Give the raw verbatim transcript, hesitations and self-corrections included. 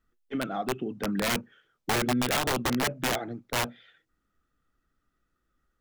دايما قعدته قدام لاب، وان القعده قدام لاب يعني انت